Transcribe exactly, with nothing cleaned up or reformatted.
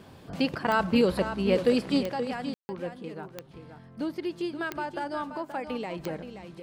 खराब भी हो सकती है, तो इस चीज का ध्यान जरूर रखिएगा। दूसरी चीज मैं बता दूं आपको, फर्टिलाइजर।